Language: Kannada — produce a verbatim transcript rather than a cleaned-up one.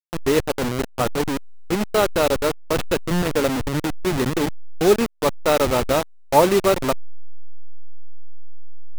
ದೇಹದ ಮೇಲ್ಭಾಗವು ಹಿಂಸಾಚಾರದ ಸ್ಪಷ್ಟ ಚಿಹ್ನೆಗಳನ್ನು ಹೊಂದಿತ್ತು ಎಂದು ಪೊಲೀಸ್ ವಕ್ತಾರರಾದ ಆಲಿವರ್